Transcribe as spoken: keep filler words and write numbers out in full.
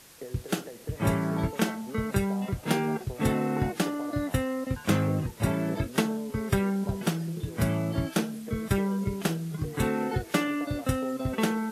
el treinta y tres por ciento también está en la zona de Alto Paraná.